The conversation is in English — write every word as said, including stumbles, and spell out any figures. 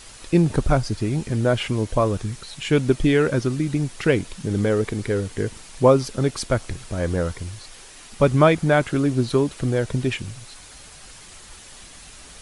Incapacity in national politics should appear as a leading trait in American character was unexpected by Americans, but might naturally result from their conditions.